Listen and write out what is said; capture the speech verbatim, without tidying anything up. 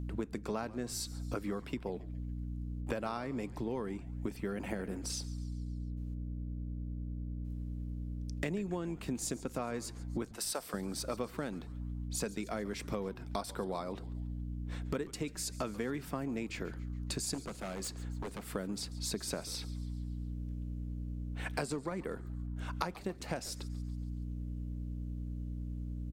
with the gladness of your people, that I may glory with your inheritance. Anyone can sympathize with the sufferings of a friend, said the Irish poet Oscar Wilde, but it takes a very fine nature to sympathize with a friend's success. As a writer, I can attest